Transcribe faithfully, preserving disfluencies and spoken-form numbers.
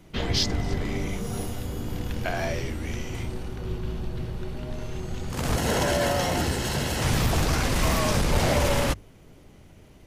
Wish the flame, Irie.